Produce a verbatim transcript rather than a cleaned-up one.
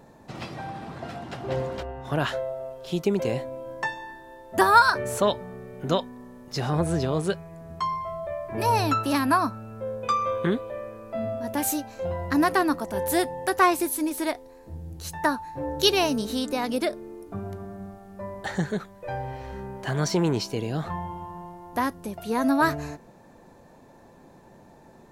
ほら弾いてみて。どそうど上手上手。ねえピアノ。ん？私あなたのことずっと大切にする。きっと綺麗に弾いてあげる。楽しみにしてるよ。だってピアノは